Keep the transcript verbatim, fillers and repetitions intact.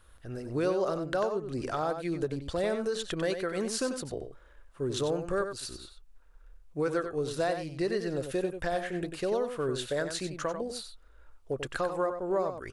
and they will undoubtedly argue that he planned this to make her insensible for his own purposes. Whether it was that he did it in a fit of passion to kill her for his fancied troubles, or to cover up a robbery,